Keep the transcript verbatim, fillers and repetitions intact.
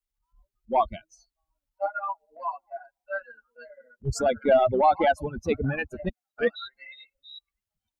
Wildcats. Looks like uh, the Wildcats want to take a minute to think about it.